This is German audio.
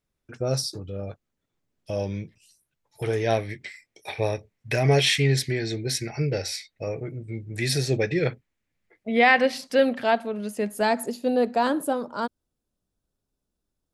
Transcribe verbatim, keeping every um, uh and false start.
etwas oder, ähm, oder ja, wie, aber damals schien es mir so ein bisschen anders. Äh, wie ist es so bei dir? Ja, das stimmt, gerade wo du das jetzt sagst. Ich finde, ganz am